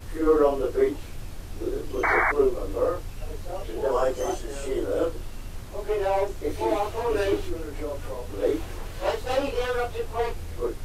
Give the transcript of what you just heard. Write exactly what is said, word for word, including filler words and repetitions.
She was on the beach with, with the crew member. In my case, Sheila. Okay, now, if you coordinate your job properly, let's say you get up to quick.